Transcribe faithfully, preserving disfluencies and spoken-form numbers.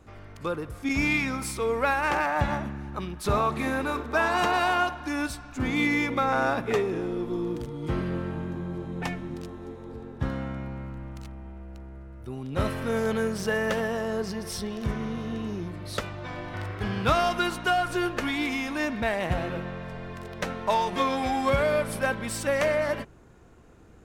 But it feels so right. I'm talking about this dream I have of you. Though nothing is as it seems, and all this doesn't really matter, all the words that we said